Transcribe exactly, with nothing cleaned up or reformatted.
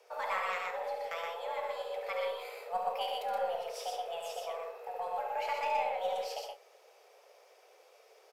আরে আমি কিছু খাইনি, আমি একটুখানি ওকে একটু মিল্কশেক দিয়েছিলাম, গফুর প্রসাদের মিল্কশেক।